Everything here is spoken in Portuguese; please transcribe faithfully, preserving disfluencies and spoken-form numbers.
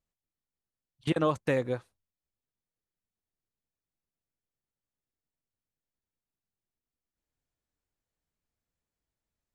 Jenna Ortega.